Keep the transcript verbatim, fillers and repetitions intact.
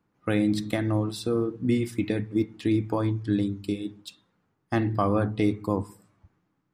Range can also be fitted with three-point linkage and power take-off.